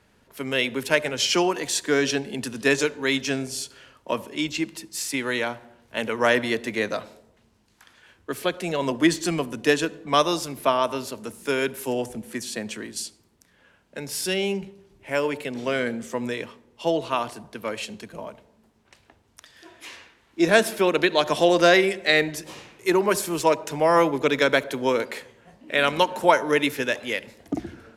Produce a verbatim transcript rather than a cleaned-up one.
For me, we've taken a short excursion into the desert regions of Egypt, Syria, and Arabia together, reflecting on the wisdom of the desert mothers and fathers of the third, fourth, and fifth centuries, and seeing how we can learn from their wholehearted devotion to God. It has felt a bit like a holiday, and it almost feels like tomorrow we've got to go back to work, and I'm not quite ready for that yet.